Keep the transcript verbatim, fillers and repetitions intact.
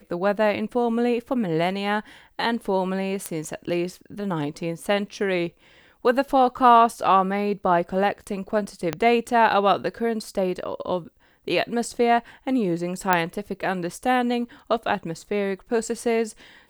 the weather informally for millennia and formally since at least the nineteenth century. Weather forecasts are made by collecting quantitative data about the current state of the atmosphere and using scientific understanding of atmospheric processes